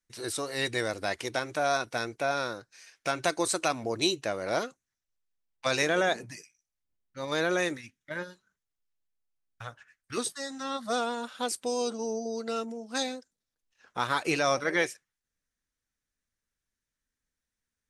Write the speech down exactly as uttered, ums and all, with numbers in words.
Eso es de verdad que tanta, tanta, tanta cosa tan bonita, ¿verdad? ¿Cuál era la, de- no era la de Mexicana? Ajá. Luz de navajas por una mujer. Ajá, y la otra que es,